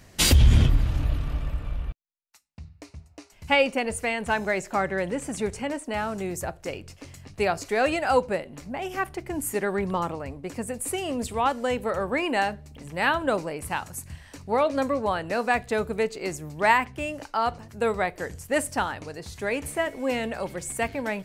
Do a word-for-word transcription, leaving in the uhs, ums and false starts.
Hey tennis fans, I'm Grace Carter and this is your Tennis Now news update. The Australian Open may have to consider remodeling because it seems Rod Laver Arena is now Nolay's house. World number one Novak Djokovic is racking up the records, this time with a straight set win over second-ranked